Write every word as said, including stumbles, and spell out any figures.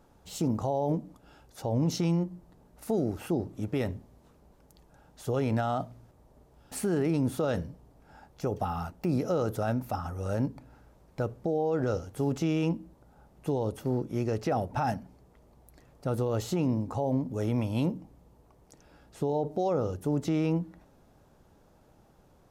性空重新复述一遍。所以呢，释应顺就把第二转法轮的般若诸经做出一个教判，叫做性空为名，说般若诸经